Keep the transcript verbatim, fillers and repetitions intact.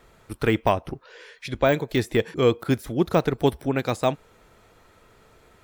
trei patru. Și după aia încă o chestie, câți woodcutter pot pune ca să am